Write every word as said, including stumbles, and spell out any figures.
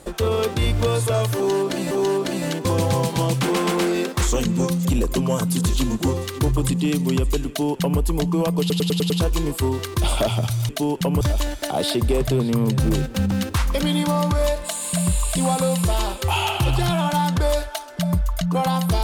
tó dìgbò sọ fún mi omi kò wọ́n mọ̀ kóre. sọ́yìnbó kílẹ̀ tó mọ́ àti tìjú mi gbó pópó ti dé bóyá pẹ̀lú po ọmọ tí mo gbé wá kọ́ ṣáájú mi fò po ọmọ àṣegẹ́tò ni mo gbé. èmi ni mo wé kí wọ́n ló fà á ó jẹ́ rọra gbé rọra fà á.